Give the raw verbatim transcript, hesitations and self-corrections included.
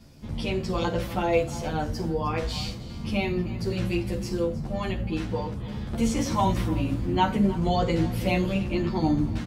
came to other fights uh, to watch, came to Invicta to corner people. This is home for me, nothing more than family and home.